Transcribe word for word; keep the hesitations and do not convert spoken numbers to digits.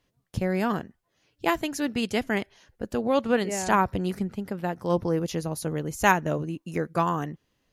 carry on. Yeah, things would be different, but the world wouldn't yeah. stop. And you can think of that globally, which is also really sad, though. You're gone.